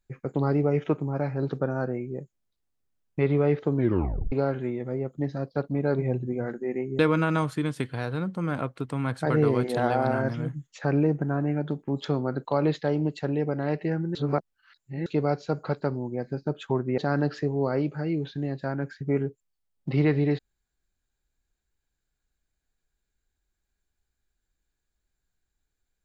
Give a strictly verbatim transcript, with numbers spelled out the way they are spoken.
तुम्हारी वाइफ तो तुम्हारा हेल्थ बना रही है, मेरी वाइफ तो मेरा बिगाड़ रही है भाई, अपने साथ साथ मेरा भी हेल्थ बिगाड़ दे रही है। छल्ले बनाना उसी ने सिखाया था ना तुम्हें, अब तो तुम अरे एक्सपर्ट हो गए छल्ले यार, बनाने में। छल्ले बनाने का तो पूछो मत, कॉलेज टाइम में छल्ले बनाए थे हमने सुबह, उसके बाद सब खत्म हो गया था, सब छोड़ दिया। अचानक से वो आई भाई, उसने अचानक से फिर धीरे धीरे।